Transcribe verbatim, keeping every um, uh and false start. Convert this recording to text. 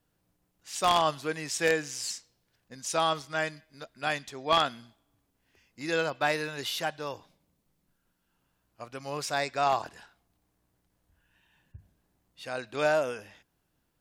Psalms when he says in Psalms nine, ninety-one, he that abideth in the shadow of the Most High God shall dwell